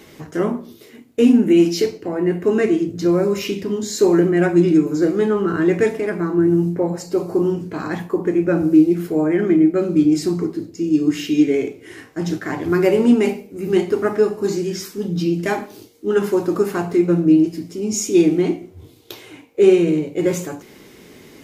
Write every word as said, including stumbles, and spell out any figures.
E invece poi nel pomeriggio è uscito un sole meraviglioso, e meno male, perché eravamo in un posto con un parco per i bambini fuori, almeno i bambini sono potuti uscire a giocare. Magari mi met- vi metto proprio così di sfuggita una foto che ho fatto ai bambini tutti insieme, e- ed è stato